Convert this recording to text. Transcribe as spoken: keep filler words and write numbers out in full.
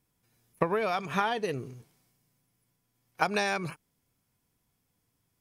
For real, I'm hiding. I'm now. I'm